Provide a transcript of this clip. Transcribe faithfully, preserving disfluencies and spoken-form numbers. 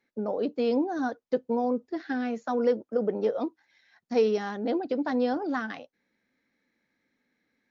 nổi tiếng uh, trực ngôn thứ hai sau Lưu, Lưu Bình Nhưỡng. Thì uh, nếu mà chúng ta nhớ lại